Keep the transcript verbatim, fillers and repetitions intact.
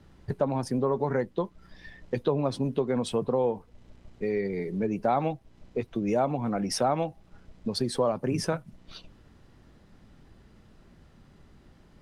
estamos haciendo lo correcto. Esto es un asunto que nosotros eh, meditamos, estudiamos, analizamos, no se hizo a la prisa.